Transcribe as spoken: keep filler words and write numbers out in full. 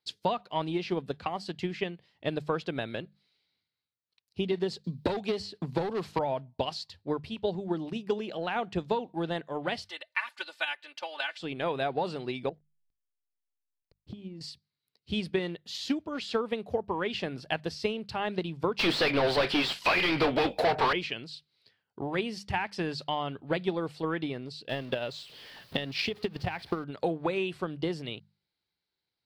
fuck on the issue of the Constitution and the First Amendment. He did this bogus voter fraud bust where people who were legally allowed to vote were then arrested after the fact and told, actually, no, that wasn't legal. He's he's been super serving corporations at the same time that he virtue signals like he's fighting the woke corporations, raised taxes on regular Floridians, and uh, and shifted the tax burden away from Disney.